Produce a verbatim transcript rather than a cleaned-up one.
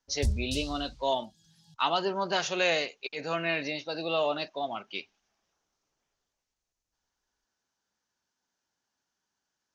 হচ্ছে বিল্ডিং অনেক কম, আমাদের মধ্যে আসলে এই ধরনের জিনিসপাতিগুলো অনেক কম আর কি।